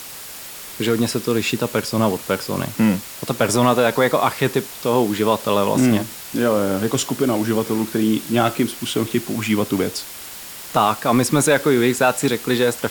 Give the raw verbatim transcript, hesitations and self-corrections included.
Takže hodně se to liší ta persona od persony. Hmm. A ta persona to je jako, jako archetyp toho uživatele vlastně. Hmm. Jo, jo, jako skupina uživatelů, který nějakým způsobem chtějí používat tu věc. Tak a my jsme si jako UXáci řekli, že je